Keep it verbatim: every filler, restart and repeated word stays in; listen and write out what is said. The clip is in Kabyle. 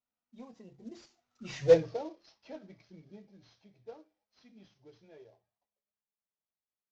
yiwet n tmes yecban ta kan deg temdint n Skikda sin iseggasen aya.